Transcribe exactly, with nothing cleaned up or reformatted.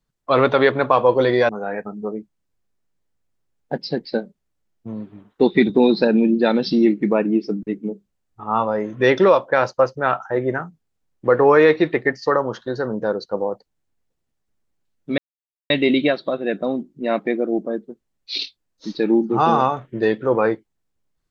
और मैं तभी अपने पापा को लेके याद मजा आ गया था उनको भी। अच्छा अच्छा। हम्म हम्म। तो फिर तो शायद मुझे जाना चाहिए की बार ये सब देखने। हाँ भाई देख लो आपके आसपास में आ- आएगी ना। बट वो ये है कि टिकट्स थोड़ा मुश्किल से मिलता है उसका बहुत। मैं मैं दिल्ली के आसपास रहता हूँ, यहाँ पे अगर हो पाए तो जरूर हाँ देखूंगा। हाँ देख लो भाई।